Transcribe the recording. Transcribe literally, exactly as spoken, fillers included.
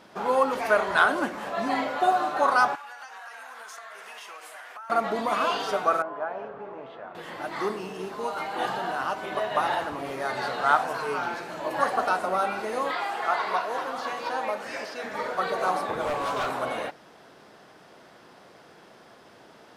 Rolo Fernan, yung pong korap na nagtayo ng subdivision para bumaha sa barangay Venecia. At doon iikot ang kwento lahat ng bakbakan na mangyayari sa Rock of Ages. Of course, patatawanin kayo at makukonsensya, mag-iisip pagkatapos pagkatapos ng panahon.